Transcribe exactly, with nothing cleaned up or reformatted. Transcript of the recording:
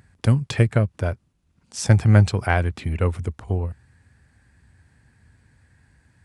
Don't take up that sentimental attitude over the poor.